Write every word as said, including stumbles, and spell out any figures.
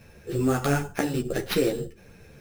Lumaka alip acel